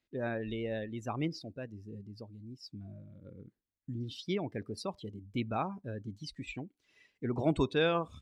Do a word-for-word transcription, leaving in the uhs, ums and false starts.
euh, les, euh, les armées ne sont pas des, des organismes euh, unifiés en quelque sorte, il y a des débats, euh, des discussions. Et le grand auteur